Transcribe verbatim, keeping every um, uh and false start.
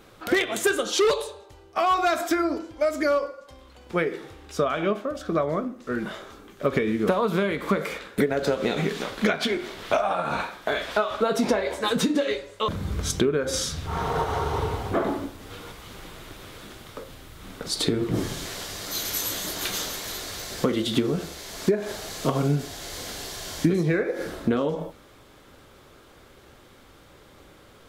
Paper, scissors, shoot! Oh, that's two. Let's go. Wait, so I go first because I won? Or okay, you go. That was very quick. You're gonna have to help me out here. No. Got you. Ah. All right. Oh, not too tight. Not too tight. Oh. Let's do this. That's two. Wait, did you do it? Yeah. Oh. You didn't hear it? No.